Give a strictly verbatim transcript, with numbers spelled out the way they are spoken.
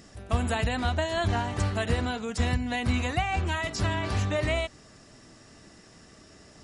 Und seid immer bereit, hört immer gut hin, wenn die Gelegenheit scheint. Wir leben